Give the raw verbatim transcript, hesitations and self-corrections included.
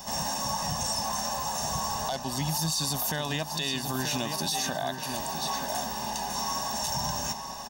I believe this is a fairly updated version of this track.